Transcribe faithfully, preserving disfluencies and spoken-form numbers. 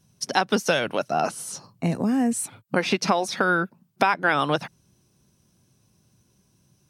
episode with us. It was. Where she tells her background with